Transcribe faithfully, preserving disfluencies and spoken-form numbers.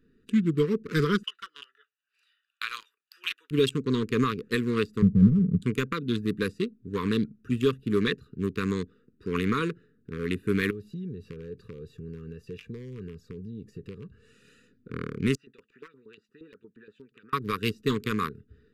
sud d'Europe, elles restent en Camargue. Alors, pour les populations qu'on a en Camargue, elles vont rester en Camargue. Elles sont capables de se déplacer, voire même plusieurs kilomètres, notamment pour les mâles, euh, les femelles aussi, mais ça va être euh, si on a un assèchement, un incendie, et cetera. Euh, mais ces tortues-là vont rester, la population de Camargue va rester en Camargue.